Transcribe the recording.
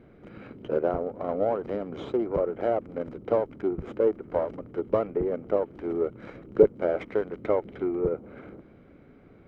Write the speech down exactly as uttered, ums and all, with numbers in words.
that I, I wanted him to see what had happened and to talk to the State Department, to Bundy, and talk to uh, Goodpaster, and to talk to uh,